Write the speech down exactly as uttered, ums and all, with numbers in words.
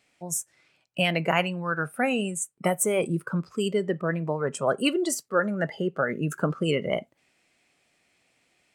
and a guiding word or phrase, that's it. You've completed the burning bowl ritual. Even just burning the paper, you've completed it.